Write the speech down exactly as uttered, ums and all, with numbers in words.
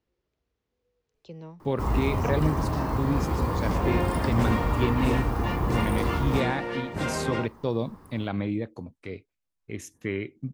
Que no. Porque realmente es como tú dices, o sea, te, te mantiene con energía y, y sobre todo en la medida como que este,